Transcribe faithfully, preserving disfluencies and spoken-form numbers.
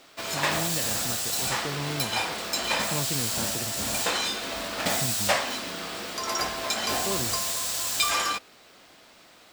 みんなで集まってお酒を飲むのが楽しみにされてる方が本当にそうです。